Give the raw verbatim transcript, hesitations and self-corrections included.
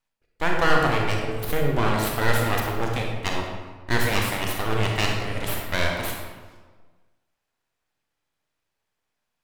Kantaa-aikainen symbolista asiasta kotittelu asiassa, mistä monia tehty yhdessä pöydässä.